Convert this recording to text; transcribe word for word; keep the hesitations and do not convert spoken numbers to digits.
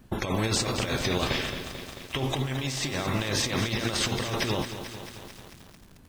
Pa mu je zapretila. Tokom emisije Amnezija Miljana su pratila